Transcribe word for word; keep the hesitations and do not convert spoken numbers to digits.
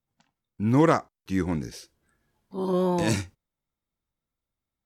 ノラっていう本です。おー。